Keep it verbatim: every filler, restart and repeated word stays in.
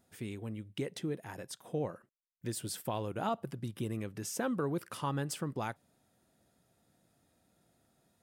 when you get to it at its core. This was followed up at the beginning of December with comments from Black